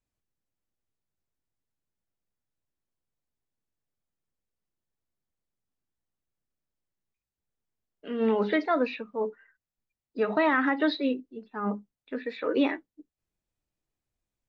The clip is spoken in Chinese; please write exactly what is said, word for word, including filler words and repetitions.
嗯，我睡觉的时候也会啊，它就是一一条就是手链。